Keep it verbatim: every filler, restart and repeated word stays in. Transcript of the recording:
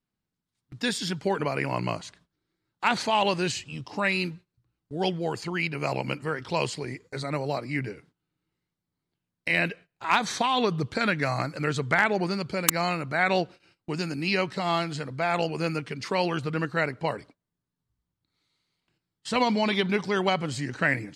But this is important about Elon Musk. I follow this Ukraine World War Three development very closely, as I know a lot of you do. And I've followed the Pentagon, and there's a battle within the Pentagon and a battle within the neocons and a battle within the controllers of the Democratic Party. Some of them want to give nuclear weapons to Ukrainians.